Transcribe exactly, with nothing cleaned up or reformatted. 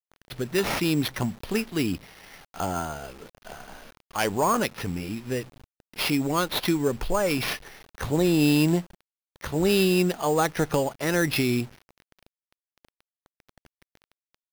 But this seems completely uh, uh, ironic to me that she wants to replace clean, clean electrical energy